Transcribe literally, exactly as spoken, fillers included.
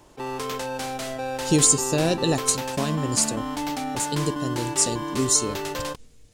He was the third elected Prime Minister of independent Saint Lucia.